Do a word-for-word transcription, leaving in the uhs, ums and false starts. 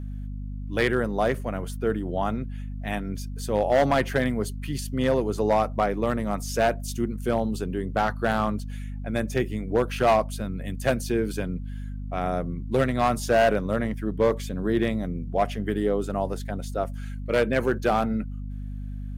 later in life when I was thirty-one. And so all my training was piecemeal. It was a lot by learning on set, student films, and doing backgrounds, and then taking workshops and intensives and um, learning on set and learning through books and reading and watching videos and all this kind of stuff. But I'd never done